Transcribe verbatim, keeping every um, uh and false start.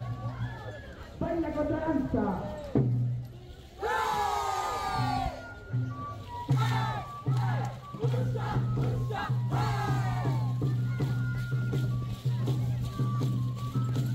Baila con danza.